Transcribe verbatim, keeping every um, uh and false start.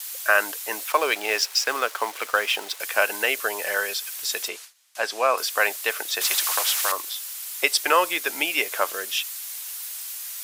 and in following years similar conflagrations occurred in neighbouring areas of the city, as well as spreading to different cities across France. It's been argued that media coverage